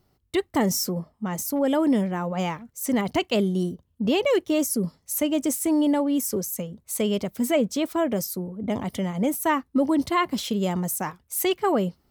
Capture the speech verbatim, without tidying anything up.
Dukkansu masu launin rawaya suna ta ƙyalli. Da ya ɗauke su sai ya ji sun yi nauyi sosai, sai ya tafi zai jefar da su don a tunaninsa mugunta aka shirya masa. Sai kawai